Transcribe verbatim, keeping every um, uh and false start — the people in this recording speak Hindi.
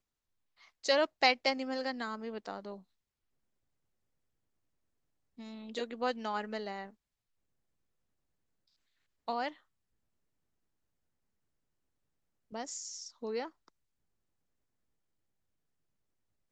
चलो पेट एनिमल का नाम ही बता दो। हम्म जो कि बहुत नॉर्मल है। और बस हो गया।